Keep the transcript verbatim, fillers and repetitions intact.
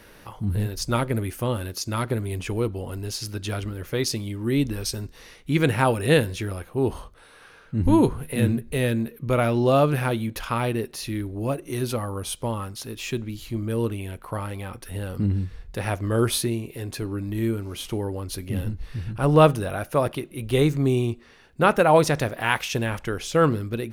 Mm-hmm. And it's not going to be fun. It's not going to be enjoyable. And this is the judgment they're facing. You read this, and even how it ends, you're like, ooh, mm-hmm. ooh. And, mm-hmm. and, but I loved how you tied it to what is our response. It should be humility and a crying out to him, mm-hmm. to have mercy and to renew and restore once again. Mm-hmm. I loved that. I felt like it, it gave me, not that I always have to have action after a sermon, but it